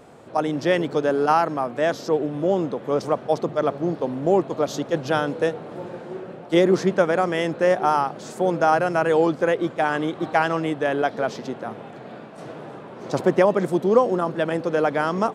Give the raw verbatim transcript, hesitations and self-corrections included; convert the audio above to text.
palingenico dell'arma verso un mondo, quello del sovrapposto per l'appunto, molto classicheggiante, che è riuscita veramente a sfondare, andare oltre i, cani, i canoni della classicità. Ci aspettiamo per il futuro un ampliamento della gamma,